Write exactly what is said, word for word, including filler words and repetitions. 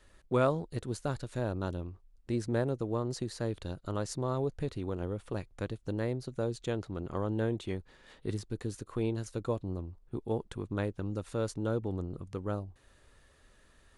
Well, it was that affair, madam. These men are the ones who saved her, and I smile with pity when I reflect that if the names of those gentlemen are unknown to you, it is because the Queen has forgotten them, who ought to have made them the first noblemen of the realm.